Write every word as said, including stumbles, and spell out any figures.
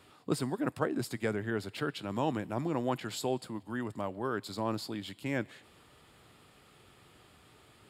Listen, we're going to pray this together here as a church in a moment, and I'm going to want your soul to agree with my words as honestly as you can.